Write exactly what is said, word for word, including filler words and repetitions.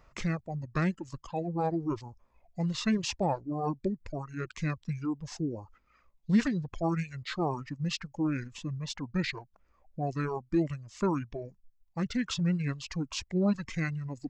camp on the bank of the Colorado River, on the same spot where our boat party had camped the year before, leaving the party in charge of Mister Graves and Mister Bishop while they are building a ferry boat. I take some Indians to explore the canyon of the